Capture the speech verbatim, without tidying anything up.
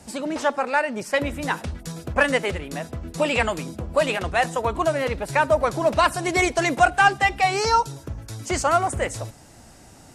Si comincia a parlare di semifinali. Prendete i Dreamer, quelli che hanno vinto, quelli che hanno perso, qualcuno viene ripescato, qualcuno passa di diritto. L'importante è che io ci sono lo stesso.